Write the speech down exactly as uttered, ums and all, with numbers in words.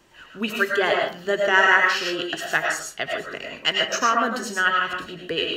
we forget that that actually affects everything, and that trauma does not have to be big.